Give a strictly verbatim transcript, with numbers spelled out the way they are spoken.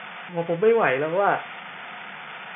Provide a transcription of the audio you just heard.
ผมไม่ไหวแล้วว่า